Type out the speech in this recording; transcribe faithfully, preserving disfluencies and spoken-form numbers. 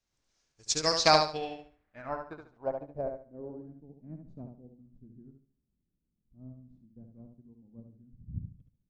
It's hit our south pole, Antarctica, direct impact, narrow oriental, and south pole into here. Um, exactly, I'll have to go my weather here.